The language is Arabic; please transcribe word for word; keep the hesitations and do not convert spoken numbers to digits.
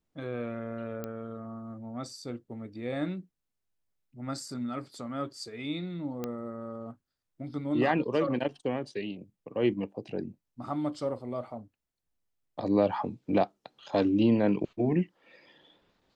آه، ممثل كوميديان، ممثل من ألف وتسعمية وتسعين، وممكن نقول يعني محمد قريب شرف. من ألف وتسعمية وتسعين، قريب من الفترة دي. محمد شرف الله يرحمه. الله يرحمه. لا، خلينا نقول